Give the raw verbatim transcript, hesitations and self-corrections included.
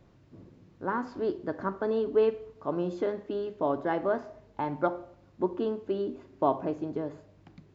last week the company waived commission fee for drivers and block booking fees for passengers